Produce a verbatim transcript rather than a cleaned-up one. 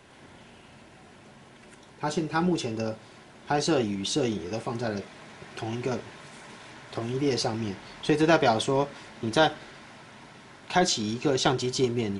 他现他目前的拍摄与摄影也都放在了同一个同一列上面，所以这代表说你在开启一个相机界面，你